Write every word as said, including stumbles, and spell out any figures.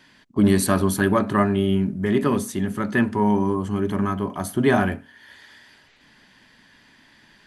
Quindi è stato- sono stati quattro anni belli tosti. Nel frattempo sono ritornato a studiare